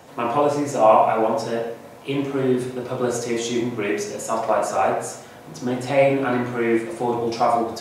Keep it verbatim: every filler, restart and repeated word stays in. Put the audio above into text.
My policies are I want to improve the publicity of student groups at satellite sites, and to maintain and improve affordable travel